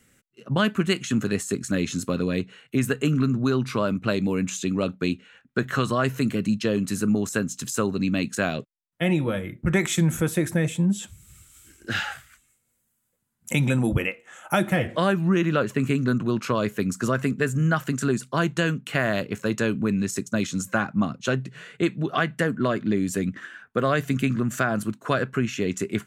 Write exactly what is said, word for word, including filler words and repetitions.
My prediction for this Six Nations, by the way, is that England will try and play more interesting rugby because I think Eddie Jones is a more sensitive soul than he makes out. Anyway, prediction for Six Nations? England will win it. Okay. I really like to think England will try things because I think there's nothing to lose. I don't care if they don't win the Six Nations that much. I, it, I don't like losing, but I think England fans would quite appreciate it if